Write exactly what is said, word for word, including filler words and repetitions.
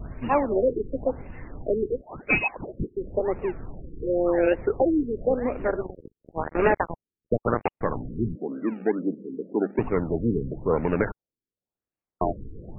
حاول نلاقي فكرة السنتين في أي مكان نقدر ندعم. أنا محترم جدا جدا جدا دكتور، شكرا جزيلا دكتورة منى.